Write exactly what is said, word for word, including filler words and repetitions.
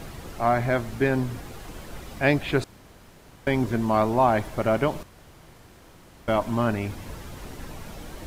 I have been anxious things in my life, but I don't think about money.